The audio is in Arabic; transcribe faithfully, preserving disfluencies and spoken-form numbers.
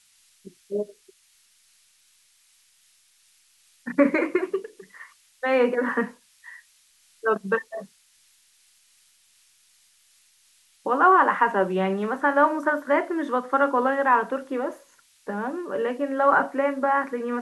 كفاية كده. طب والله على حسب، يعني مثلا لو مسلسلات مش بتفرج والله غير على تركي بس. تمام. لكن لو افلام بقى هتلاقيني